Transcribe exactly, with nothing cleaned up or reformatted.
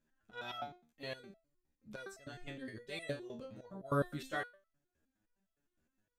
um, and that's going to hinder your data a little bit more. Or if you start